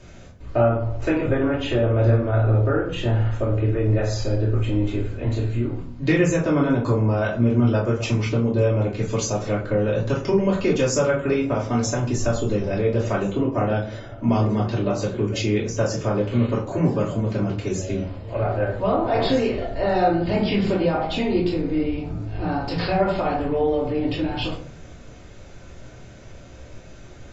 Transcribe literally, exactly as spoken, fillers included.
Uh, thank you very much, uh, Madam Laberge, uh, for giving us uh, the opportunity of interview. ډېره زیاته مننه کوم میرمن لابرج چې موږ ته مو د مرکې فرصت راکړ. تر ټولو مخکې اجازه راکړئ په افغانستان کې ستاسو د ادارې د فعالیتونو په اړه معلومات ترلاسه کړو چې ستاسو فعالیتونه پر کومو برخو متمرکز دي. Well, actually, um, thank you for the opportunity to be uh, to clarify the role of the international